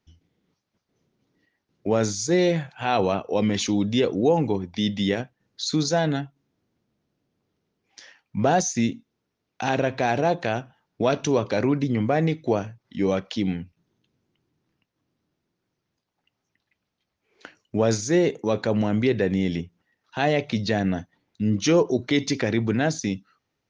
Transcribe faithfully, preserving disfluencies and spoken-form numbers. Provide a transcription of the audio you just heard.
Wazee hawa wameshuhudia uongo dhidi ya Suzana. Basi haraka haraka watu wakarudi nyumbani kwa Yoakimu. Wazee wakamwambia Danieli, "Haya kijana, njoo uketi karibu nasi